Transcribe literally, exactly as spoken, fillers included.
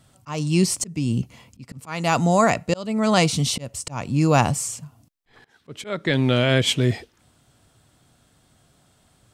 I used to be. You can find out more at building relationships dot U S. Well, Chuck and uh, Ashley,